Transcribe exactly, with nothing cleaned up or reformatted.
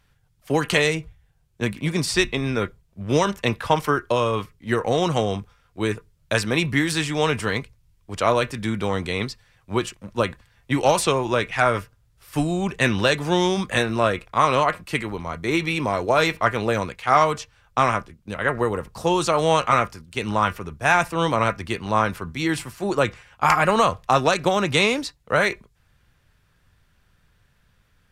four K. Like, you can sit in the warmth and comfort of your own home with as many beers as you want to drink, which I like to do during games, which, like, you also, like, have food and leg room, and, like, I don't know, I can kick it with my baby, my wife. I can lay on the couch. I don't have to, you know, I got to wear whatever clothes I want. I don't have to get in line for the bathroom. I don't have to get in line for beers, for food. Like, I, I don't know. I like going to games, right?